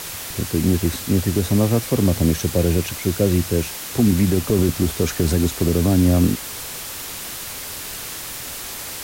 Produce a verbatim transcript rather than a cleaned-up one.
To nie, nie tylko sama platforma, tam jeszcze parę rzeczy przy okazji też. Punkt widokowy plus troszkę zagospodarowania.